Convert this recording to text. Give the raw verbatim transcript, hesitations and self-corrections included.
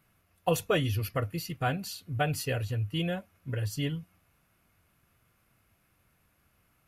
Els països participants van ser Argentina, Brasil.